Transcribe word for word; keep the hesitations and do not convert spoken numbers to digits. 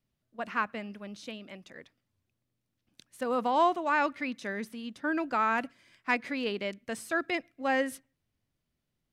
what happened when shame entered. So of all the wild creatures the eternal God had created, the serpent was